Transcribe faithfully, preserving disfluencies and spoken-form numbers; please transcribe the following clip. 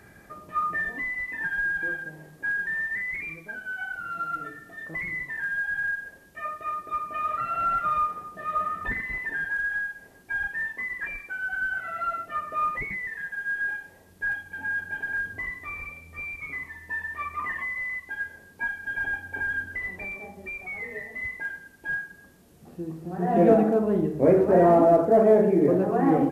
Voilà, il y a des quadrilles. Oui, c'est la plage à